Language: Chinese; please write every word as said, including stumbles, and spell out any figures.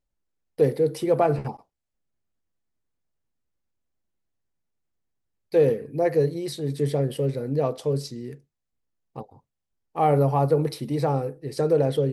对，就踢个半场。对，那个一是就像你说人要抽齐啊，二的话在我们体力上也相对来说